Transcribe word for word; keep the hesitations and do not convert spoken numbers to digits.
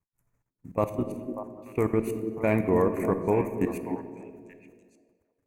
Buses service Bangor from both these stations.